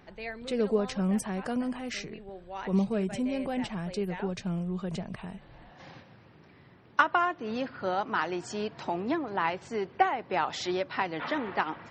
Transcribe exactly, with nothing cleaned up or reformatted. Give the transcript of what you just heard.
这个过程才刚刚开始，我们会天天观察这个过程如何展开。阿巴迪和马利基同样来自代表什叶派的政党，